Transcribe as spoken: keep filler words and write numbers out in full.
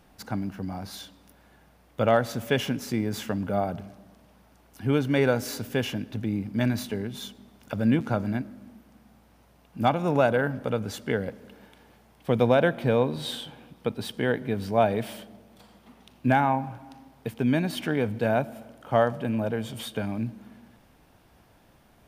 is coming from us, but our sufficiency is from God, who has made us sufficient to be ministers of a new covenant, not of the letter, but of the Spirit. For the letter kills, but the Spirit gives life. Now, if the ministry of death, carved in letters of stone,